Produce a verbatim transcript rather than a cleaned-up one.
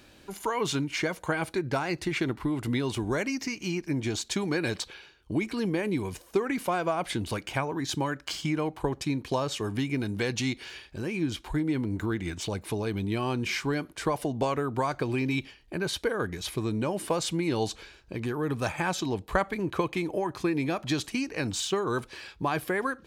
Frozen, chef-crafted, dietitian-approved meals ready to eat in just two minutes. Weekly menu of thirty-five options like Calorie Smart, Keto, Protein Plus, or Vegan and Veggie. And they use premium ingredients like filet mignon, shrimp, truffle butter, broccolini, and asparagus for the no-fuss meals that get rid of the hassle of prepping, cooking, or cleaning up. Just heat and serve. My favorite?